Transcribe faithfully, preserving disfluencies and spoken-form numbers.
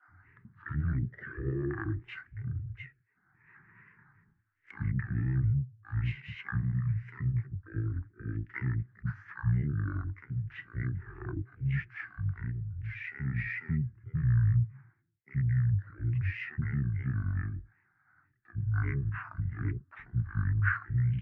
Important change. They don't necessarily think about or get the feel like until it happens to them. So simply, can you consider the mantra that conventionally